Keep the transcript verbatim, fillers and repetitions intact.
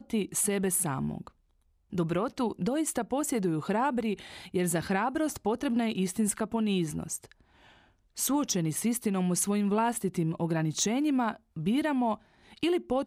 sebe samog. Dobrotu doista posjeduju hrabri, jer za hrabrost potrebna je istinska poniznost. Suočeni s istinom o svojim vlastitim ograničenjima, biramo ili potpuno